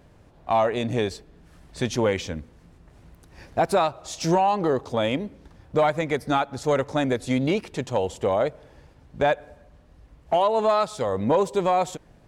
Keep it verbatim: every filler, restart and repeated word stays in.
are in his situation. That's a stronger claim, though I think it's not the sort of claim that's unique to Tolstoy, that all of us, or most of us,